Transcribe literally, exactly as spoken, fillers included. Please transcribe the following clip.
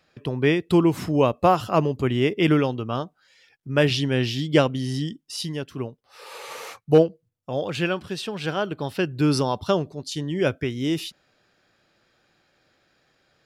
tombé, Tolofua part à Montpellier et le lendemain, magie magie, Garbisi signe à Toulon. Bon, alors, j'ai l'impression, Gérald, qu'en fait deux ans après, on continue à payer